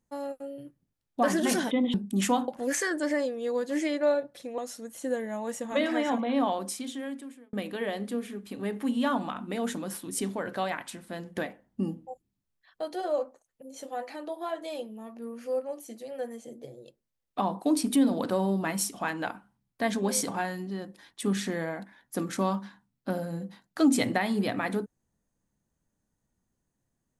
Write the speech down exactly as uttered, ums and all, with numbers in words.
嗯，但哇，那是就是很，你真的是，你说。我不是资深影迷，我就是一个平庸俗气的人，我喜欢没有没有看小。没有，其实就是每个人就是品味不一样嘛，没有什么俗气或者高雅之分。对，嗯，哦，对了，你喜欢看动画电影吗？比如说宫崎骏的那些电影。哦，宫崎骏的我都蛮喜欢的，但是我喜嗯欢这就是怎么说，呃，更简单一点吧，就